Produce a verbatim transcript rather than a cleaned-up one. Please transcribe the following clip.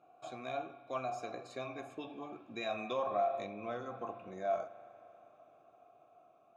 internacional con la selección de fútbol de Andorra en nueve oportunidades.